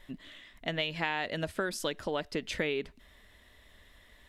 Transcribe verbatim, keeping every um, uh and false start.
And they had, in the first like collected trade,